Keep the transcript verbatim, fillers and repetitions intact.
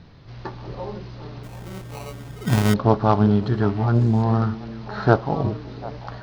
I think we'll probably need to do one more fickle.